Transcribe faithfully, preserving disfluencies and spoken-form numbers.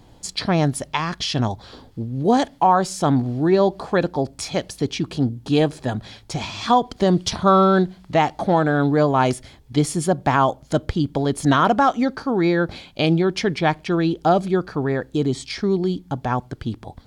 It's transactional. What are some real critical tips that you can give them to help them turn that corner and realize this is about the people? It's not about your career and your trajectory of your career. It is truly about the people.